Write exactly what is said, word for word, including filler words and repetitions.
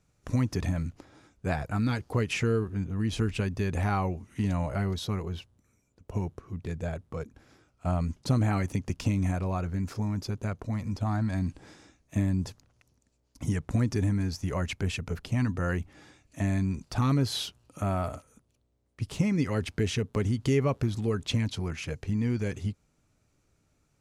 pointed him that. I'm not quite sure in the research I did how, you know, I always thought it was the Pope who did that, but um, somehow I think the king had a lot of influence at that point in time, and and he appointed him as the Archbishop of Canterbury. And Thomas uh, became the Archbishop, but he gave up his Lord Chancellorship. He knew that he